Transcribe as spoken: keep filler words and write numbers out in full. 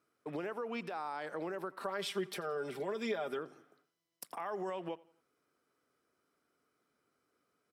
whenever we die or whenever Christ returns, one or the other, our world will